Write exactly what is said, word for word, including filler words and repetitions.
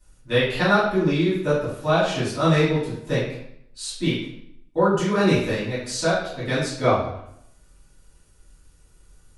They cannot believe that the flesh is unable to think, speak, or do anything except against God.